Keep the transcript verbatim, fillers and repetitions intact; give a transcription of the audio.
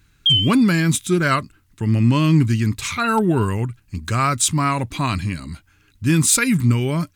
One man stood out from among the entire world, and God smiled upon him. Then saved Noah